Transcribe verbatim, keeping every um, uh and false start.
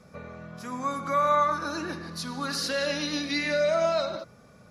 To a God, to a Savior.